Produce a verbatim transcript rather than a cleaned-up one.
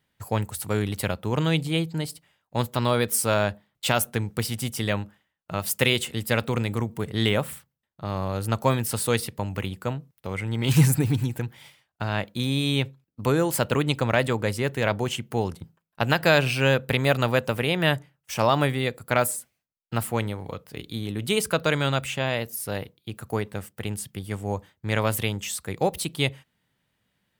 потихоньку свою литературную деятельность. Он становится частым посетителем э, встреч литературной группы «Лев», э, знакомится с Осипом Бриком, тоже не менее знаменитым, э, и был сотрудником радиогазеты «Рабочий полдень». Однако же примерно в это время в Шаламове как раз на фоне вот и людей, с которыми он общается, и какой-то, в принципе, его мировоззренческой оптики,